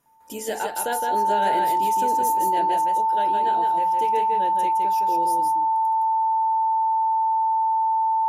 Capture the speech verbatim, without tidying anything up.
Dieser Absatz unserer Entschließung ist in der Westukraine auf heftige Kritik gestoßen.